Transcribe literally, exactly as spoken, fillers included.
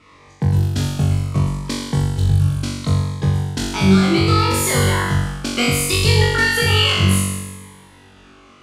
And lemon lime soda. Then stick in the frozen hands.